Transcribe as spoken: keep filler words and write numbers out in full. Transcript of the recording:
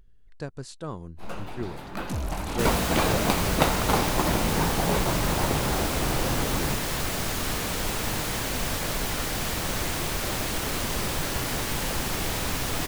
Step a stone and threw it.